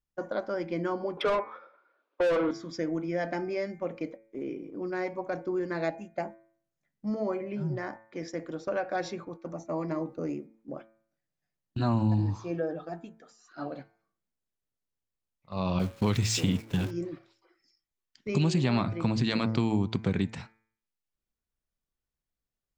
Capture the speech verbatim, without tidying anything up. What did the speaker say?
yo trato de que no mucho por su seguridad también, porque eh, una época tuve una gatita muy linda que se cruzó la calle y justo pasaba un auto y bueno, está en el No. cielo de los gatitos ahora. Ay, Sí, pobrecita. y ¿Cómo se sí, muy llama? ¿Cómo se triste, llama muy tu, tu perrita?